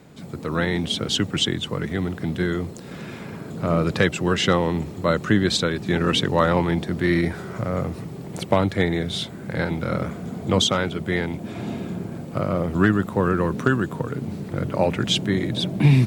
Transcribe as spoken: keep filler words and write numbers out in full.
That the range uh, supersedes what a human can do. Uh, the tapes were shown by a previous study at the University of Wyoming to be uh, spontaneous and uh, no signs of being uh, re-recorded or pre-recorded at altered speeds.